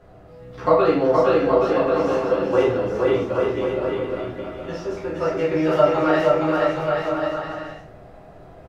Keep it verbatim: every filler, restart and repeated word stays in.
Probably more. Probably more. Wait, wait, wait, wait, wait. This just looks like giving yourself a nice, a nice, a nice, a nice.